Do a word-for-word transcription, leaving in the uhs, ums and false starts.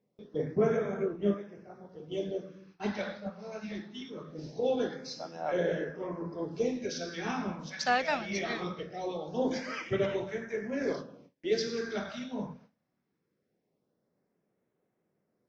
después de las reuniones que estamos teniendo, hay que hacer una nueva directiva con jóvenes, eh, con, con gente saneada, no sé si alguien ha pecado o no, pero con gente nueva. Y eso es el clasquismo.